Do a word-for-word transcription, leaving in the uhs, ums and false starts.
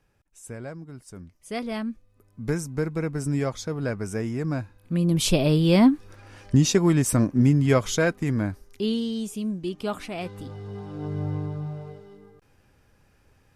Selam Gülsüm. Selam. Biz bir-birimizni yaxshi bilamiz, ayyimi? Menimcha ayyi. Nechta o'ylaysan, men yaxshi ataymi? Ey, sen bek yaxshi atay.